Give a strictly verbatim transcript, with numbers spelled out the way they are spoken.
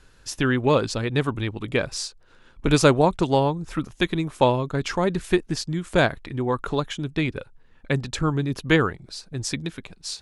His theory was I had never been able to guess. But as I walked along through the thickening fog, I tried to fit this new fact into our collection of data and determine its bearings and significance.